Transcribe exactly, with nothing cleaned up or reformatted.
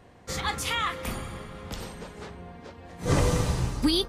Attack! We